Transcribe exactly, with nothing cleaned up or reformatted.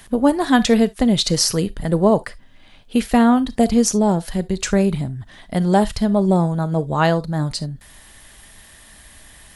But when the hunter had finished his sleep and awoke, he found that his love had betrayed him and left him alone on the wild mountain.